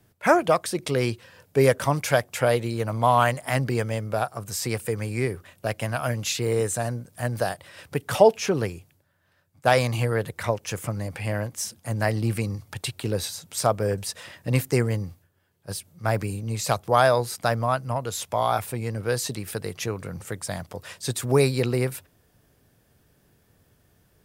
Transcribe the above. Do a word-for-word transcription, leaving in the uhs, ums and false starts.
paradoxically be a contract tradie in a mine and be a member of the C F M E U. They can own shares and, and that. But culturally, they inherit a culture from their parents and they live in particular s- suburbs. And if they're in as maybe New South Wales, they might not aspire for university for their children, for example. So it's where you live.